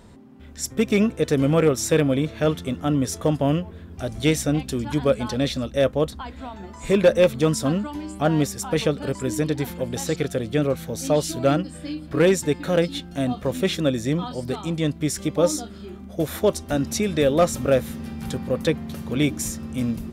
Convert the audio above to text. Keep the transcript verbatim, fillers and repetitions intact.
Speaking at a memorial ceremony held in UNMISS compound adjacent to Juba International Airport, Hilda F. Johnson, UNMISS Special Representative of the Secretary General for South Sudan, praised the courage and professionalism of the Indian peacekeepers who fought until their last breath to protect colleagues in